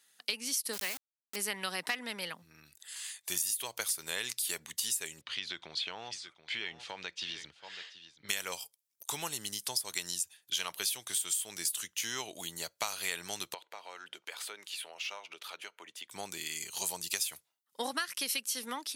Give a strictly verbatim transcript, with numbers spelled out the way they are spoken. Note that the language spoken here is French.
existeraient, mais elles n'auraient pas le même élan. Mmh. Des histoires personnelles qui aboutissent à une prise de conscience, puis à une forme d'activisme. Mais alors, comment les militants s'organisent ? J'ai l'impression que ce sont des structures où il n'y a pas réellement de porte-parole, de personnes qui sont en charge de traduire politiquement des revendications. On remarque effectivement qu'il